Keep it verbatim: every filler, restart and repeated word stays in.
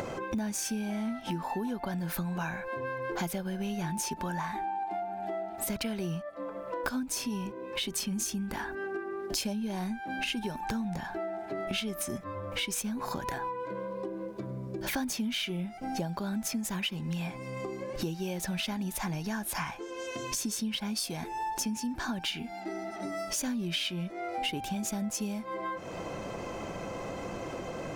那些与湖有关的风味儿还在微微扬起波澜。在这里，空气是清新的，泉源是涌动的，日子是鲜活的。放晴时，阳光清洒水面，爷爷从山里采来药材，细心筛选，精心泡制。下雨时，水天相接，